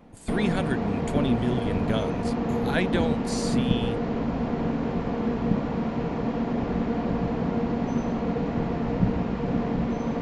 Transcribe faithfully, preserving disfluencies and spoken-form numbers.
three hundred twenty million guns. I don't see